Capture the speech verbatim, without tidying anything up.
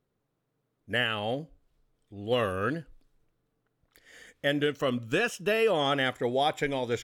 Now, learn. And then from this day on, after watching all this